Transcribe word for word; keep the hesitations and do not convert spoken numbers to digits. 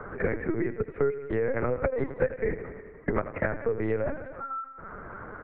going to be the first year, and on the eighth day, we must cancel the event.